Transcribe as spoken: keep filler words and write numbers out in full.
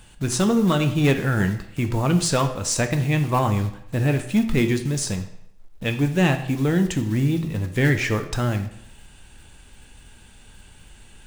With some of the money he had earned, he bought himself a second-hand volume that had a few pages missing, and with that he learned to read in a very short time.